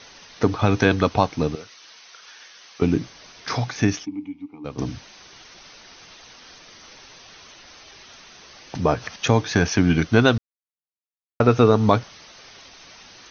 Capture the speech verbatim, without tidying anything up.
Harita hem de patladı. Böyle çok sesli bir düdük alırdım. Bak çok sesli bir düdük. Neden? Haritadan bak.